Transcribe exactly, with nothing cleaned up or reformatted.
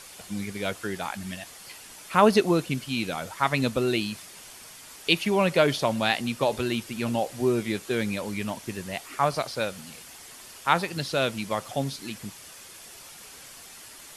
And we're going to go through that in a minute. How is it working for you, though? Having a belief, if you want to go somewhere and you've got a belief that you're not worthy of doing it or you're not good at it, how's that serving you? How's it going to serve you by constantly